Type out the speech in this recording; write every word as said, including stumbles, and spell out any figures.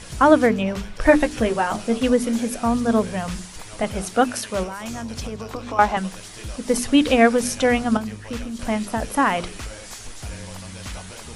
Oliver knew perfectly well that he was in his own little room, that his books were lying on the table before him, that the sweet air was stirring among the creeping plants outside.